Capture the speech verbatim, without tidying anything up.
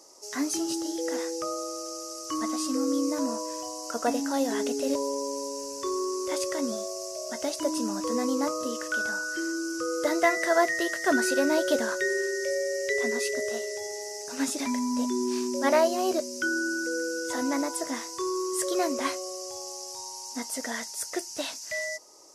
安心していいから。私もみんなもここで声を上げてる。確かに私たちも大人になっていくけど、だんだん変わっていくかもしれないけど、楽しくて面白くって笑い合える、そんな夏が好きなんだ。夏が暑くって